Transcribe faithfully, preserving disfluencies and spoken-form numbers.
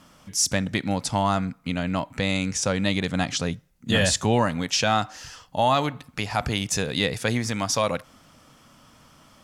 spend a bit more time, you know, not being so negative and actually you yeah. know, scoring, which uh, I would be happy to, yeah, if he was in my side, I'd